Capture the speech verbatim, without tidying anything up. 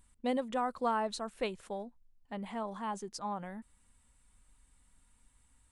Men of dark lives are faithful, and hell has its honor.